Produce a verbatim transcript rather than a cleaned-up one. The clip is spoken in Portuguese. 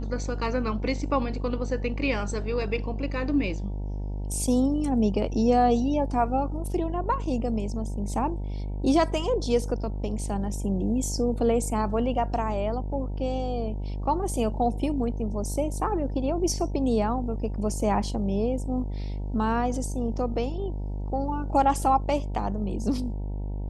da sua casa, não. Principalmente quando você tem criança, viu? É bem complicado mesmo. Sim, amiga. E aí eu tava com frio na barriga mesmo, assim, sabe? E já tem dias que eu tô pensando assim nisso. Falei assim, ah, vou ligar pra ela porque, como assim, eu confio muito em você, sabe? Eu queria ouvir sua opinião, ver o que que você acha mesmo. Mas, assim, tô bem com o coração apertado mesmo.